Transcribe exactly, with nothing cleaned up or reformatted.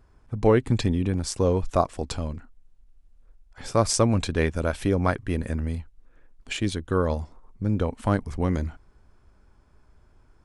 The boy continued in a slow, thoughtful tone. I saw someone today that I feel might be an enemy, but she's a girl. Men don't fight with women.